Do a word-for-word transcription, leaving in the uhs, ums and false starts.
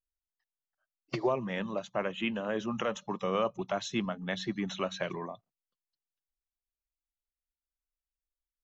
Igualment, l'asparagina és un transportador de potassi i magnesi dins la cèl·lula.